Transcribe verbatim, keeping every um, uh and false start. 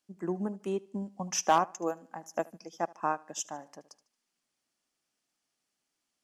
Blumenbeeten und Statuen als öffentlicher Park gestaltet.